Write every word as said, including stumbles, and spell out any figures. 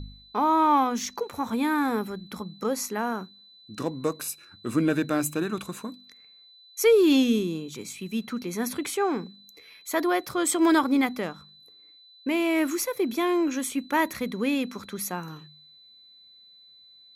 Oh, je comprends rien, votre Dropbox là. Dropbox, vous ne l'avez pas installé l'autre fois? Si, j'ai suivi toutes les instructions. Ça doit être sur mon ordinateur. Mais vous savez bien que je suis pas très douée pour tout ça.